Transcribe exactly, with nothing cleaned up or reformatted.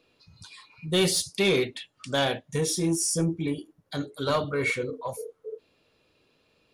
They state that this is simply an elaboration of